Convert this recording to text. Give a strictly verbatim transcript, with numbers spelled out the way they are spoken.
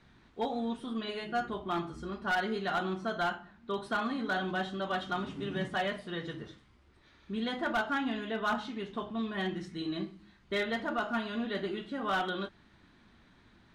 O uğursuz M G K toplantısının tarihiyle anılsa da doksanlı yılların başında başlamış bir vesayet sürecidir. Millete bakan yönüyle vahşi bir toplum mühendisliğinin, devlete bakan yönüyle de ülke varlığını